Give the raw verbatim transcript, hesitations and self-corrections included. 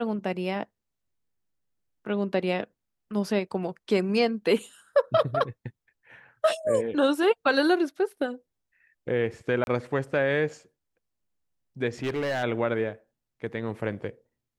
preguntaría, preguntaría, no sé, como, ¿quién miente? Eh, No sé, ¿cuál es la respuesta? este, la respuesta es decirle al guardia que tengo enfrente.